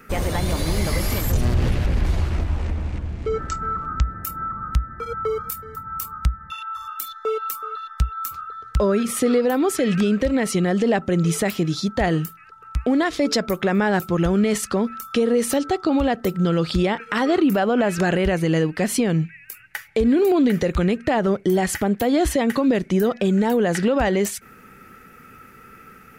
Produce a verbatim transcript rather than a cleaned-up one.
del año mil novecientos. Hoy celebramos el Día Internacional del Aprendizaje Digital, una fecha proclamada por la UNESCO que resalta cómo la tecnología ha derribado las barreras de la educación. En un mundo interconectado, las pantallas se han convertido en aulas globales